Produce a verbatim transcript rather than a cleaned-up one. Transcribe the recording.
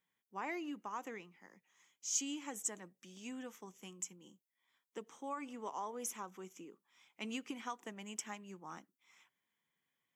Why are you bothering her? She has done a beautiful thing to me. The poor you will always have with you, and you can help them anytime you want.